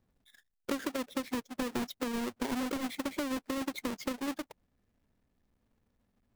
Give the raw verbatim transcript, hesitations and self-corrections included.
পশু পাখির সাথে বা গাছপালা বা আমাদের আশেপাশে যে কোনো কিছু আছে এগুলো তো